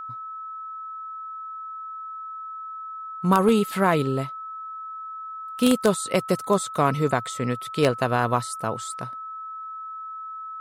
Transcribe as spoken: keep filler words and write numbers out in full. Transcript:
Marie Fraille. Kiitos, ettet koskaan hyväksynyt kieltävää vastausta.